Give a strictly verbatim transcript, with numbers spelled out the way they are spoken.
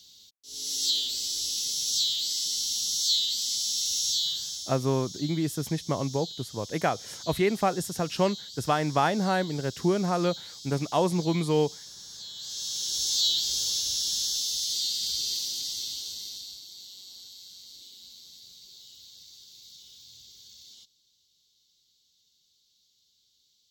Also irgendwie ist das nicht mehr on vogue, das Wort. Egal. Auf jeden Fall ist es halt schon, das war in Weinheim, in der Turnhalle und da sind außenrum so